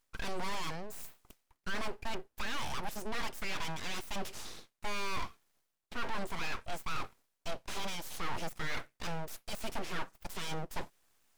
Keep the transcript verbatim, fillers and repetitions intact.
and lands on a good day, which is not exciting. And I think the problem for that is that it paints out his back, and if you can help the team to